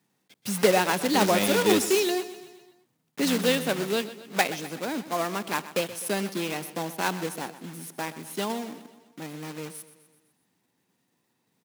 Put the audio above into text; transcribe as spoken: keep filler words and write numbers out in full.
Puis se débarrasser de la voiture ben, aussi, là. Tu sais, je veux dire, ça veut dire, ben, je sais pas, probablement que la personne qui est responsable de sa disparition, ben, elle avait